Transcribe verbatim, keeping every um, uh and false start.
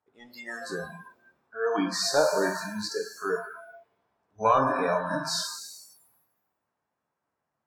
Indians and early settlers used it for lung ailments.